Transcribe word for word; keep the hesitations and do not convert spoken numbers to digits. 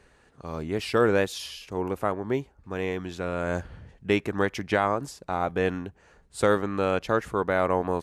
Uh, yes, sure, that's totally fine with me. My name is uh, Deacon Richard Johns. I've been serving the church for about almost